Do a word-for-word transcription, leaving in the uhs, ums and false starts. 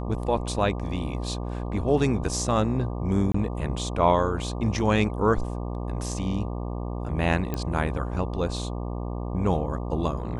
with thoughts like these, beholding the sun, moon, and stars, enjoying earth and sea, a man is neither helpless nor alone.